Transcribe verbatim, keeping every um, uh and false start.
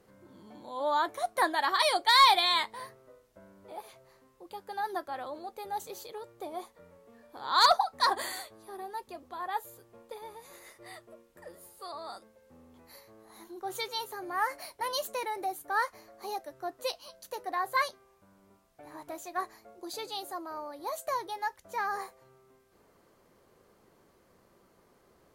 もう分かったんならはよ帰れ。え、お客なんだからおもてなししろって。アホか、やらなきゃバラすって。くそ。ご主人様、何してるんですか？早くこっち来てください。私がご主人様を癒してあげなくちゃ。